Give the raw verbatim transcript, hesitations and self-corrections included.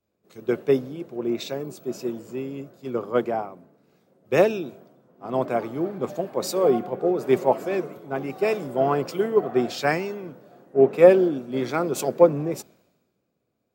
que de payer pour les chaînes spécialisées qu'ils regardent. Bell, en Ontario, ne font pas ça. Ils proposent des forfaits dans lesquels ils vont inclure des chaînes auxquelles les gens ne sont pas nécessaires.